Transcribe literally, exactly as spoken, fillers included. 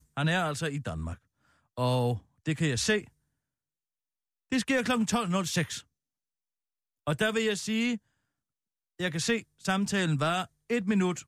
Han er altså i Danmark. Og det kan jeg se. Det sker klokken tolv nul seks. Og der vil jeg sige, jeg kan se, samtalen var et minut